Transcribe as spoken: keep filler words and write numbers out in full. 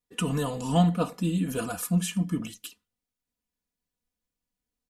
tourné en grande partie vers la fonction publique.